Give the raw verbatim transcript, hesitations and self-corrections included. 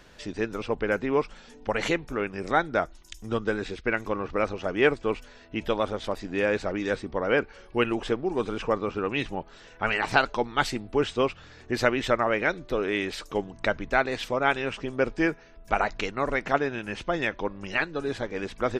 y centros operativos, por ejemplo en Irlanda, donde les esperan con los brazos abiertos y todas las facilidades habidas y por haber, o en Luxemburgo tres cuartos de lo mismo. Amenazar con más impuestos es aviso a navegantes con capitales foráneos que invertir para que no recalen en España, conminándoles a que desplacen